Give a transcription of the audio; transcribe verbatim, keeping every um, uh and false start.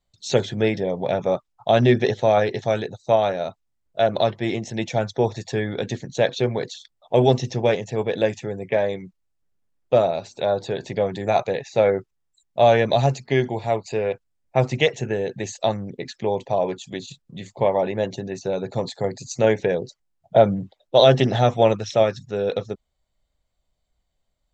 social media and whatever, I knew that if I if I lit the fire, um, I'd be instantly transported to a different section, which I wanted to wait until a bit later in the game first uh, to to go and do that bit. So I um I had to Google how to how to get to the this unexplored part, which which you've quite rightly mentioned is uh, the consecrated snowfield. Um, but I didn't have one of the sides of the of the